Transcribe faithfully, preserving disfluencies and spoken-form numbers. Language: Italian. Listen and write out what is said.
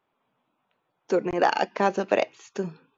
Tornerà a casa presto.